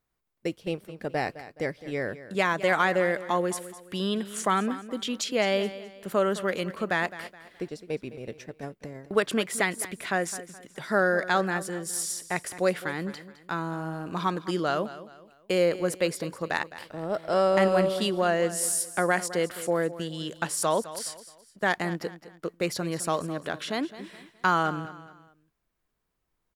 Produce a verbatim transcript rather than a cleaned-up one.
they came from Quebec. They're here. Yeah, they're either always been from the G T A. The photos were in Quebec. They just maybe made a trip out there. Which makes sense because her, Elnaz's ex-boyfriend, uh, Mohamed Lilo, it was based in Quebec. Uh-oh. And when he was arrested for the assault, that and based on the assault and the abduction, um,